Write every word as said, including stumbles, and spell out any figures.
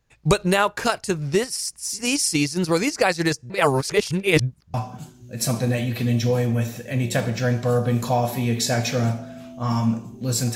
But now cut to this these seasons where these guys are just... It's something that you can enjoy with any type of drink, bourbon, coffee, et cetera. Um, listen